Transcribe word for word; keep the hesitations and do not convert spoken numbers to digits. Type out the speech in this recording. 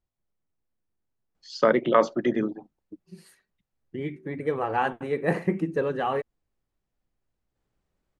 सारी क्लास पिटी थी उस दिन। पीट पीट के भगा दिए गए कि चलो जाओ।